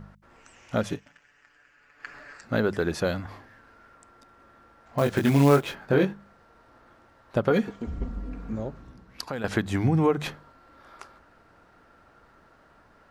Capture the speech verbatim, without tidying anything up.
Ah si. Ah, il va te la laisser rien. Oh, il fait du moonwalk, t'as vu? T'as pas vu? Non. Oh, il a fait du moonwalk.